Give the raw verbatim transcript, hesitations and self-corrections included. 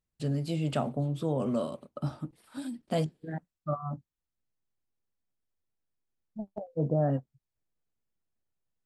只能继续找工作了。但现在呃，对对